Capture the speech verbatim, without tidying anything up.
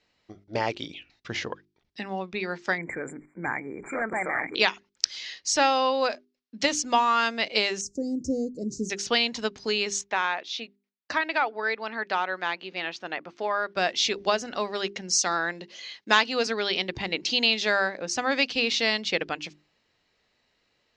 Maggie for short. And we'll be referring to as Maggie. She went by Maggie. Yeah. So this mom is frantic and she's explaining to the police that she kind of got worried when her daughter Maggie vanished the night before, but she wasn't overly concerned. Maggie was a really independent teenager. It was summer vacation. She had a bunch of